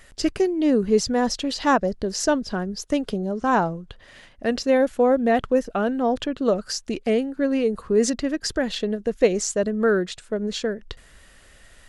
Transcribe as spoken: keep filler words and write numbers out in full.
Chicken knew his master's habit of sometimes thinking aloud, and therefore met with unaltered looks the angrily inquisitive expression of the face that emerged from the shirt.